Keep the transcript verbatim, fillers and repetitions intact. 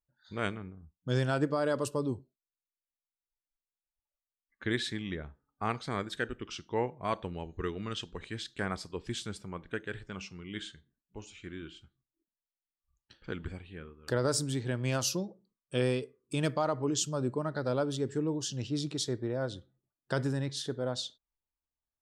Ναι, ναι, ναι. Με δυνατή παρέα πας παντού. Κρίση Ήλια. Αν ξαναδείς κάποιο τοξικό άτομο από προηγούμενες εποχές και αναστατωθεί συναισθηματικά και έρχεται να σου μιλήσει, πώς το χειρίζεσαι? Θέλει πειθαρχία εδώ τώρα. Κρατάς την ψυχραιμία σου. Ε, είναι πάρα πολύ σημαντικό να καταλάβεις για ποιο λόγο συνεχίζει και σε επηρεάζει. Κάτι δεν έχεις ξεπεράσει.